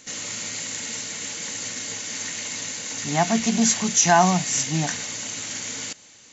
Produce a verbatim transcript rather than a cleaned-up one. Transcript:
Я по тебе скучала, Сбер.